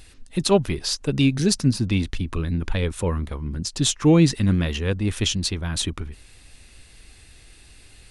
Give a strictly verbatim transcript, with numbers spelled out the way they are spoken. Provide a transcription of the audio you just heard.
It's obvious that the existence of these people in the pay of foreign governments destroys in a measure the efficiency of our supervision.